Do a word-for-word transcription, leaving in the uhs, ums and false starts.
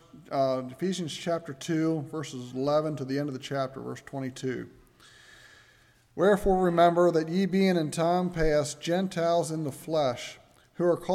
uh, Ephesians chapter two, verses eleven to the end of the chapter, verse twenty-two. Wherefore remember that ye being in time past Gentiles in the flesh, who are called